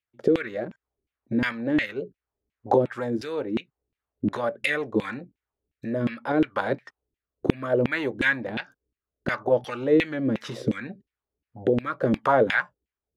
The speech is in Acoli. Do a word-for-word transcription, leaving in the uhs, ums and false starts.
Victoria, nam Nile, got Rwenzori, got Elgon, nam Albert, kumalo me Uganda, ka gwoko lee me Murchison, boma Kampala,